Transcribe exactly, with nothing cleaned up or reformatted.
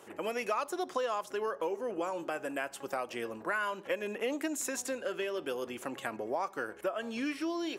And when they got to the playoffs, they were overwhelmed by the Nets without Jaylen Brown and an inconsistent availability from Kemba Walker. The unusually